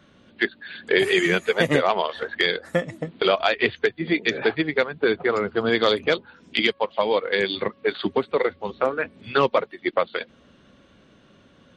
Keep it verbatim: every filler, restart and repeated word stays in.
Evidentemente, vamos, es que lo, específic, específicamente decía la Organización Médica Colegial y que, por favor, el, el supuesto responsable no participase.